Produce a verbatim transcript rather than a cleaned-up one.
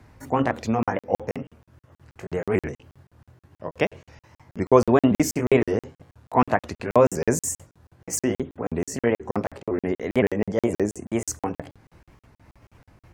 contact normally open to the relay. Okay? Because when this relay contact closes, you see, when this relay contact really energizes, this contact